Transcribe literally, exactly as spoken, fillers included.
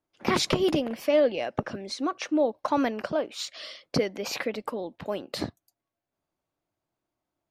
Cascading failure becomes much more common close to this critical point.